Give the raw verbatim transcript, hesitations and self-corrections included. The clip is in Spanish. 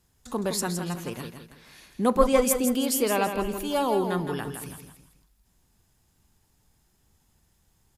conversando en la acera. No podía distinguir si era la policía o una ambulancia.